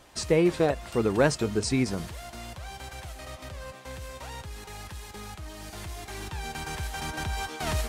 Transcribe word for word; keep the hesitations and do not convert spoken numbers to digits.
Stay fit for the rest of the season.